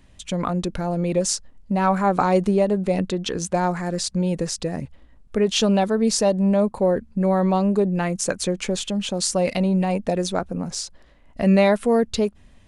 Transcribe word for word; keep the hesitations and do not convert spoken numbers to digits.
unto Palamedes, now have I thee at advantage as thou hadst me this day. But it shall never be said in no court, nor among good knights, that Sir Tristram shall slay any knight that is weaponless. And therefore take